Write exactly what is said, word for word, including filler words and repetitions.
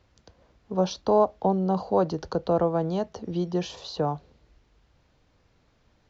во что он находит которого нет видишь все